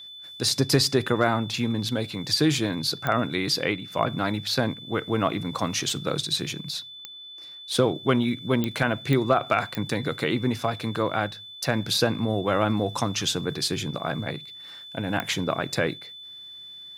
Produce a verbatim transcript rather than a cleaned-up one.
the statistic around humans making decisions apparently is eighty-five, ninety percent. We're, we're not even conscious of those decisions. So when you when you kind of peel that back and think, okay, even if I can go add ten percent more where I'm more conscious of a decision that I make and an action that I take,